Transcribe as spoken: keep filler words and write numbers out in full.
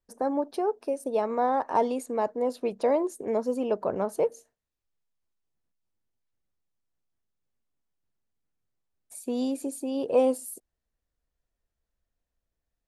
gusta mucho que se llama Alice Madness Returns. No sé si lo conoces. Sí, sí, sí, es